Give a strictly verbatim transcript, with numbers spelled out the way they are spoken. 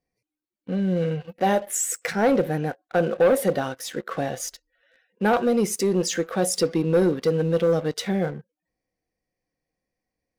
Mm, that's kind of an unorthodox request. Not many students request to be moved in the middle of a term.